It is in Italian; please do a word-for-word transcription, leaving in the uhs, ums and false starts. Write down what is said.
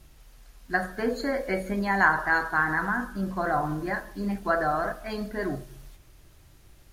La specie è segnalata a Panama, in Colombia, in Ecuador e in Perù.